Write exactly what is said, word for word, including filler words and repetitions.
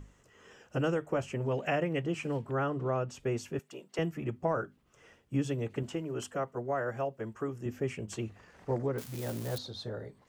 Another question, will adding additional ground rod space fifteen, ten feet apart using a continuous copper wire help improve the efficiency, or would it be unnecessary?